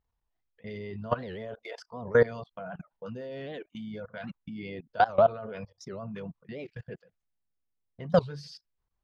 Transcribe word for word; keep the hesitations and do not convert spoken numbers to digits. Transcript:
Eh, no leer diez correos para responder y, organi- y eh, tardar la organización de un proyecto, etcétera. Entonces,